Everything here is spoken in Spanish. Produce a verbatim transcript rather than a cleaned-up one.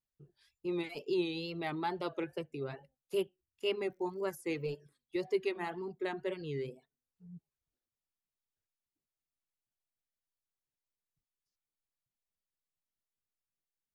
y me, y me han mandado por el festival. ¿Qué, qué me pongo a hacer? Ve? Yo estoy que me armo un plan, pero ni idea.